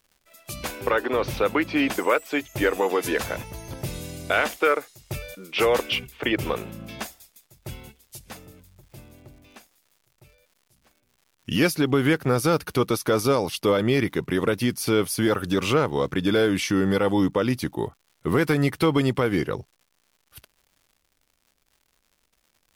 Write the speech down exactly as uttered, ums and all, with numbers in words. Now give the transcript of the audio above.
Прогноз событий двадцать первого века. Автор Джордж Фридман. Если бы век назад кто-то сказал, что Америка превратится в сверхдержаву, определяющую мировую политику, в это никто бы не поверил.